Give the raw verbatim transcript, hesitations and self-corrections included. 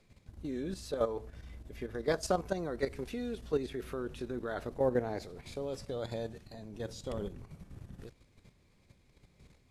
use. So if you forget something or get confused, please refer to the graphic organizer. So let's go ahead and get started.